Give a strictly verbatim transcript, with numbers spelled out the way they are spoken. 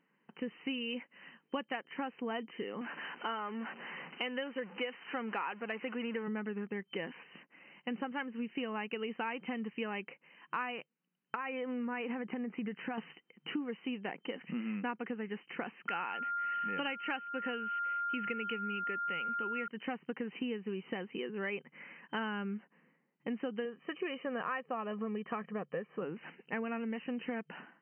to see what that trust led to. Um, and those are gifts from God, but I think we need to remember that they're gifts. And sometimes we feel like, at least I tend to feel like I I might have a tendency to trust to receive that gift, mm-hmm. not because I just trust God, yeah. but I trust because he's going to give me a good thing. But we have to trust because he is who he says he is, right? Um, and so the situation that I thought of when we talked about this was I went on a mission trip